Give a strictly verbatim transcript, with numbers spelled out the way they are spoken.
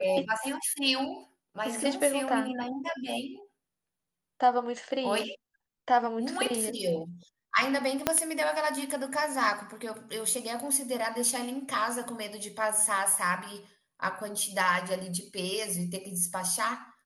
É, passei um frio, mas que um frio, menina, ainda bem. Tava muito frio? Oi? Tava muito, muito frio. frio. Ainda bem que você me deu aquela dica do casaco, porque eu, eu cheguei a considerar deixar ele em casa com medo de passar, sabe, a quantidade ali de peso e ter que despachar.